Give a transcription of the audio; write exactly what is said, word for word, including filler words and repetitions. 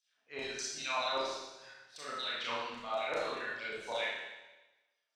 is, you know, I was sort of like joking about it earlier, but it's like,